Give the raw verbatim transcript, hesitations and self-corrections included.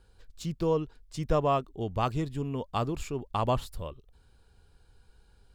চিতল, চিতাবাঘ ও বাঘের জন্য আদর্শ আবাসস্থল।